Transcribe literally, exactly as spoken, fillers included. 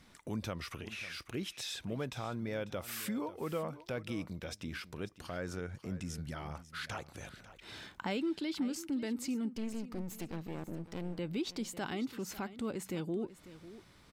Unterm Strich spricht momentan mehr dafür oder dagegen, dass die Spritpreise in diesem Jahr steigen werden? Eigentlich müssten Benzin und Diesel günstiger werden, denn der wichtigste Einflussfaktor ist der Roh-